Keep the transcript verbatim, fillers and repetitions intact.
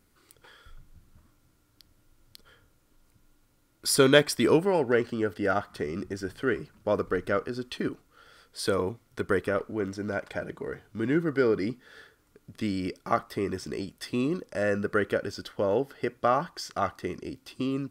So next, the overall ranking of the octane is a three, while the breakout is a two. So the breakout wins in that category. Maneuverability, the octane is an eighteen, and the breakout is a twelve. Hitbox, octane eighteen,